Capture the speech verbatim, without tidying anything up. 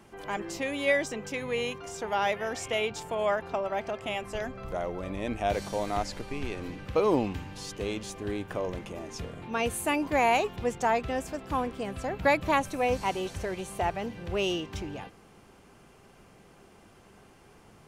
I'm two years and two weeks, survivor, stage four, colorectal cancer. I went in, had a colonoscopy, and boom, stage three colon cancer. My son Greg was diagnosed with colon cancer. Greg passed away at age thirty-seven, way too young.